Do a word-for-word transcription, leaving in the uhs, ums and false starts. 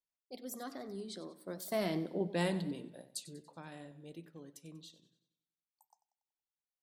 It was not unusual for a fan or band member to require medical attention.